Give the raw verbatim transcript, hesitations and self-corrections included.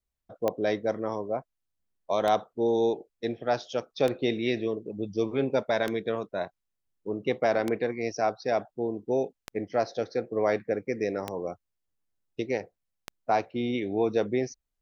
आपको अप्लाई करना होगा। और आपको इंफ्रास्ट्रक्चर के लिए जो जो भी उनका पैरामीटर होता है, उनके पैरामीटर के हिसाब से आपको उनको इंफ्रास्ट्रक्चर प्रोवाइड करके देना होगा। ठीक है, ताकि वो जब भी